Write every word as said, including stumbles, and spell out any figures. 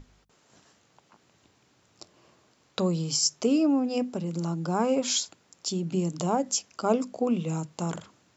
то есть ты мне предлагаешь тебе дать калькулятор